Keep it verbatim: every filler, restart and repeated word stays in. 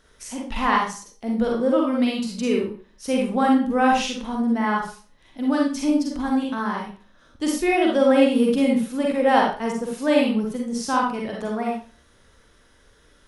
had passed, and but little remained to do, save one brush upon the mouth, and one tint upon the eye. The spirit of the lady again flickered up as the flame within the socket of the lamp.